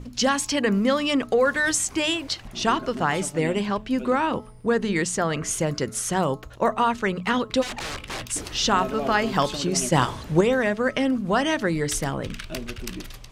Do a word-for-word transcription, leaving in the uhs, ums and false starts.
Just hit a million orders stage? Shopify's there to help you grow. Whether you're selling scented soap or offering outdoor, Shopify helps you sell wherever and whatever you're selling.